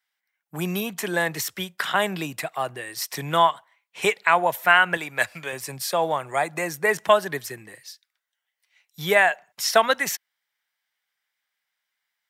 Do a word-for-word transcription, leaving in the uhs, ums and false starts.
We need to learn to speak kindly to others, to not hit our family members and so on, right? There's, there's positives in this. Yet, some of this